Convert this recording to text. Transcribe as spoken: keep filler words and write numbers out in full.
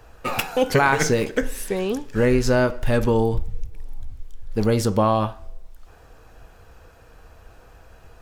Classic. See? Razor, Pebble, the Razor bar.